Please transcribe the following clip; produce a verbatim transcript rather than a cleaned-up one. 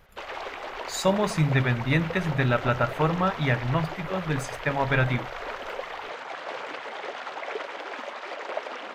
Somos independientes de la plataforma y agnósticos del sistema operativo.